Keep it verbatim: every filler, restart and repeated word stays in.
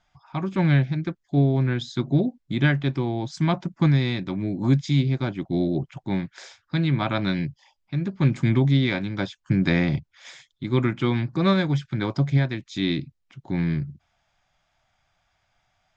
하루 종일 핸드폰을 쓰고 일할 때도 스마트폰에 너무 의지해가지고 조금 흔히 말하는 핸드폰 중독이 아닌가 싶은데 이거를 좀 끊어내고 싶은데 어떻게 해야 될지 조금